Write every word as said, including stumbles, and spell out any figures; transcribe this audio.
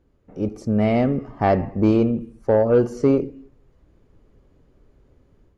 Its name had been falsely